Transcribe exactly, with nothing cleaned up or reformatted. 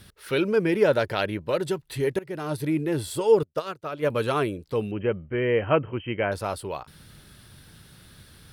Film میں میری اداکاری پر جب تھیٹر کے ناظرین نے زوردار تالیاں بجائیں تو مجھے بے حد خوشی کا احساس ہوا۔